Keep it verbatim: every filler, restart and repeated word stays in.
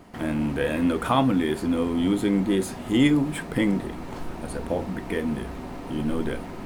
And then the communists, you know, using this huge painting as a propaganda. You know that